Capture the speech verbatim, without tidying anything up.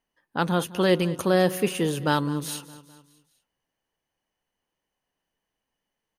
and has played in Clare Fischer's bands.